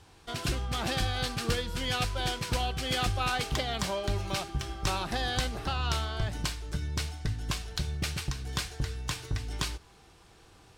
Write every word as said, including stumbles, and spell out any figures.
Took my hand, raised me up and brought me up. I can't hold my, my hand high.